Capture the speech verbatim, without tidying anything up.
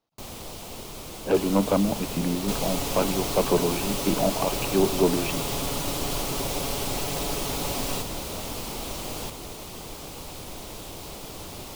Elle est notamment utilisée en paléopathologie et en archéologie.